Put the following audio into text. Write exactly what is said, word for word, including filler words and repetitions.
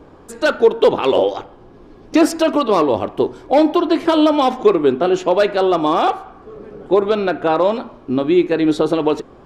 চেষ্টা করতো ভালো হওয়ার, চেষ্টা করতো ভালো হওয়ার, তো অন্তর দেখে আল্লাহ মাফ করবেন, তাহলে সবাইকে আল্লাহ মাফ করবেন না। কারণ নবী করিম সাল্লাল্লাহু আলাইহি ওয়াসাল্লাম বলছেন